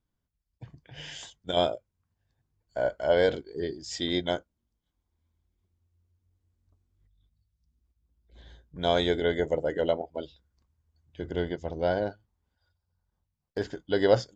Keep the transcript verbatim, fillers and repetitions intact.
No, a, a ver, eh, sí, no, no, yo creo que es verdad que hablamos mal. Yo creo que es verdad. Es que lo que pasa,